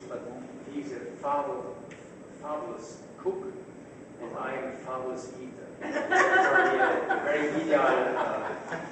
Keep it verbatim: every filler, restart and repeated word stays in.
But he's a fabulous, fabulous cook, and I am a fabulous eater. So, yeah, very ideal. Uh,